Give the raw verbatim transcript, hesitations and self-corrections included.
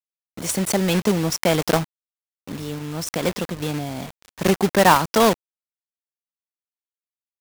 essenzialmente uno scheletro, quindi uno scheletro che viene recuperato